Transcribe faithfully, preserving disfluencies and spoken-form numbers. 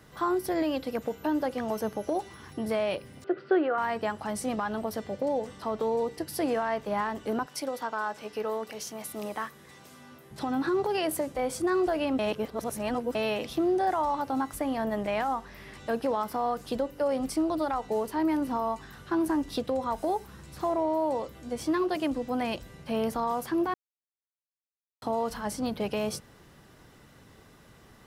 카운슬링이 되게 보편적인 것을 보고 이제 특수 유아에 대한 관심이 많은 것을 보고 저도 특수 유아에 대한 음악 치료사가 되기로 결심했습니다. 저는 한국에 있을 때 신앙적인 매에 있어서 되게 힘들어하던 학생이었는데요. 여기 와서 기독교인 친구들하고 살면서 항상 기도하고 서로 이제 신앙적인 부분에 대해서 상담 저 자신이 되게